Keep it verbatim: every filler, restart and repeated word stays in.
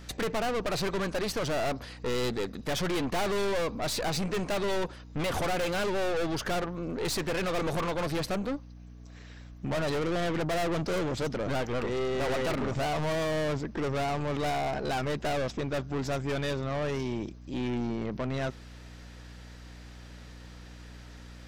preparado para ser comentarista? O sea, eh, ¿te has orientado? Has, ¿Has intentado mejorar en algo o buscar ese terreno que a lo mejor no conocías tanto? Bueno, yo creo que me he preparado con todos vosotros. Ah, claro. Eh, cruzábamos, cruzábamos la, la meta, doscientas pulsaciones, ¿no? Y, y ponía